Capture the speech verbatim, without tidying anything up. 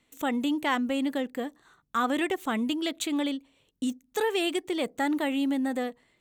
funding കാമ്പെയ്നുകൾക്ക് അവരുടെ funding ലക്ഷ്യങ്ങളിൽ ഇത്ര വേഗത്തിൽ എത്താൻ കഴിയുമെന്നത്